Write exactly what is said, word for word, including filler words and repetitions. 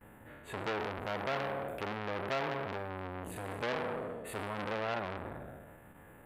Se puede constatar que en un local del sector se encuentra